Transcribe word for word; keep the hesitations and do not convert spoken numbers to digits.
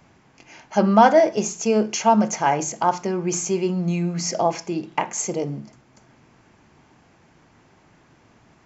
her mother is still traumatised after receiving news of the accident